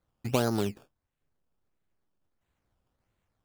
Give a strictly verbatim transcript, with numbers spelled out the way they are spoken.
acompanha muito.